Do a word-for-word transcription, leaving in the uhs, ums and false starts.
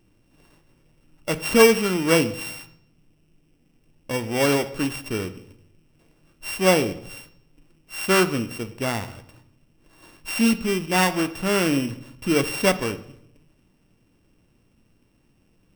a chosen race, a royal priesthood, slaves, servants of God, sheep who've now returned to a shepherd,